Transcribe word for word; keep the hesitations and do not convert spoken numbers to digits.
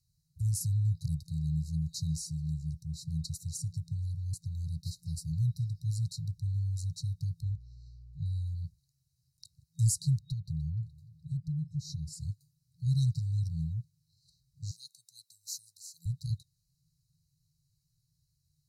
Însă nu cred că la nivelul Chelsea, Liverpool și Manchester City până la urmă asta ne arată și clasamentul după zece, după nouă, zece etape. În schimb, Tottenham e pe locul șase, are antrenor nou, joacă poate ușor diferit.